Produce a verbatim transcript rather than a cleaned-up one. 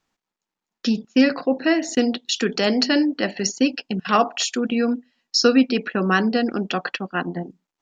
Die Zielgruppe sind Studenten der Physik im Hauptstudium sowie Diplomanden und Doktoranden.